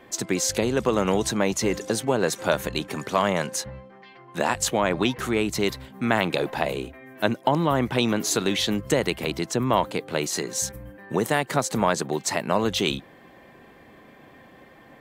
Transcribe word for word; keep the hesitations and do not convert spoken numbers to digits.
to be scalable and automated as well as perfectly compliant. That's why we created MangoPay, an online payment solution dedicated to marketplaces. With our customizable technology,